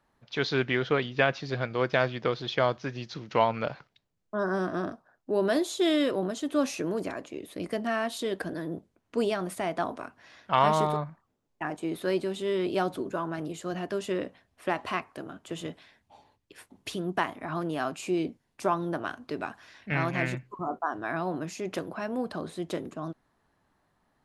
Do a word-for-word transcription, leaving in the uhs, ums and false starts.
就是比如说宜家，其实很多家具都是需要自己组装的。嗯嗯嗯，我们是，我们是做实木家具，所以跟它是可能不一样的赛道吧。它是做啊，家具，所以就是要组装嘛。你说它都是 flat pack 的嘛，就是平板，然后你要去装的嘛，对吧？然后它是嗯嗯。复合板嘛，然后我们是整块木头是整装。